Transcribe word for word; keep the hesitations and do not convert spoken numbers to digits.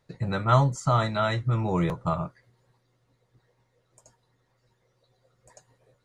in the Mount Sinai Memorial Park.